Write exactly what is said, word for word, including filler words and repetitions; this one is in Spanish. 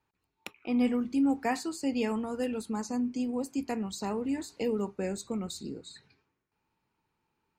En el último caso sería uno de los más antiguos titanosaurios europeos conocidos.